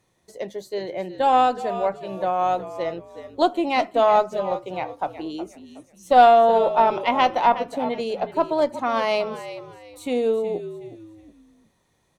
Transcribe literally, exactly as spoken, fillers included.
interested in dogs and working dogs and looking at dogs and looking at puppies. So um, I had the opportunity a couple of times to